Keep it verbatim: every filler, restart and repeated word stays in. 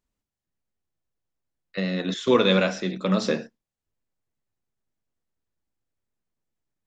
El sur de Brasil, ¿conoces?